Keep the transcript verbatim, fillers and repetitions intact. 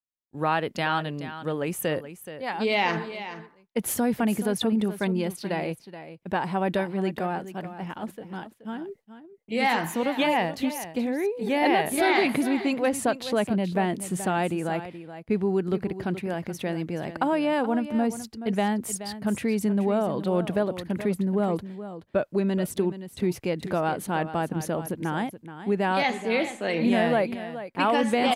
write it down write and it down release it. Release it. Yeah. Yeah. yeah. It's so funny because so I was talking to a friend yesterday, yesterday about how I don't about really go don't outside really go of the house at night time. Yeah. It's sort of yeah. like too yeah. scary. Yeah. And that's yeah. so good because we think we're such think we're like such an advanced society. society. Like people would look at a country like Australia and be like, oh yeah, one of the most advanced countries in the world or developed countries in the world. But women are still too scared to go outside by themselves at night without. Yeah, seriously. You know, like how advanced